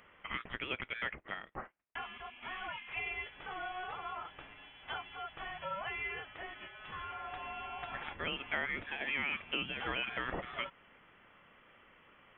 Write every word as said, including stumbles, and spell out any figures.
Let's take a look at the second map. Explore the target, so you don't lose it or whatever.